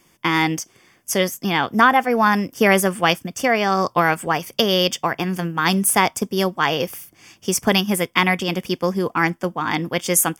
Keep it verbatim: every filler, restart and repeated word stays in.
And so, you know, not everyone here is of wife material or of wife age or in the mindset to be a wife. He's putting his energy into people who aren't the one, which is something